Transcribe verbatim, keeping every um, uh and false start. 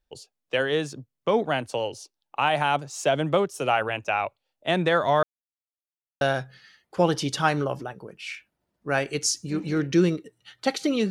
There is boat rentals. I have seven boats that I rent out. And there are uh, quality time love language, right? It's you, you're doing texting. You